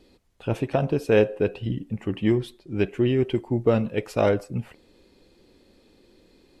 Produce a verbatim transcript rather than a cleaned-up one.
Traficante said that he introduced the trio to Cuban exiles in Florida.